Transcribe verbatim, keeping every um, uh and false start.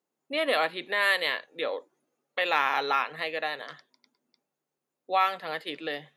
เนี่ยเดี๋ยวอาทิตย์หน้าเนี่ยเดี๋ยวไปลาร้านให้ก็ได้นะว่างทั้งอาทิตย์เลย